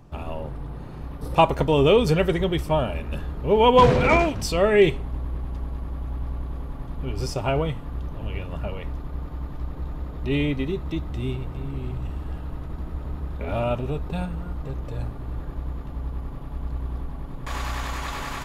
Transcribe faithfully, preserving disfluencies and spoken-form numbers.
I'll pop a couple of those and everything will be fine. Whoa, whoa, whoa! Oh, sorry! Ooh, is this a highway? Oh my god, on the highway. Dee dee dee dee dee. Da da da da da da.